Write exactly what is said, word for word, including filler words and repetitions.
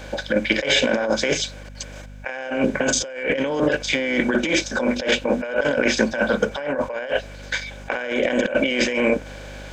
quantum imputation analyses. Um, and so in order to reduce the computational burden, at least in terms of the time required, I ended up using